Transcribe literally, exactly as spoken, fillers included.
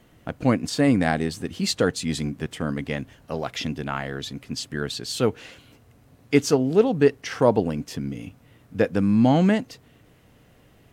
My point in saying that is that he starts using the term again, election deniers and conspiracists. So it's a little bit troubling to me that the moment